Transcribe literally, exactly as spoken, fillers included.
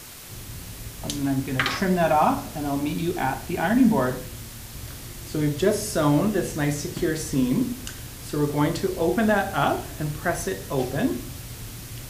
And I'm going to trim that off, and I'll meet you at the ironing board. So we've just sewn this nice secure seam. So we're going to open that up and press it open.